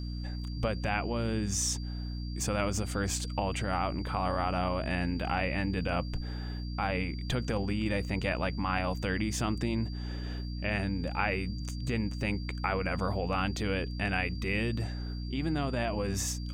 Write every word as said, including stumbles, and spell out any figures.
But that was, so that was the first ultra out in Colorado, and I ended up, I took the lead, I think, at like mile thirty something, and I didn't think I would ever hold on to it, and I did, even though that was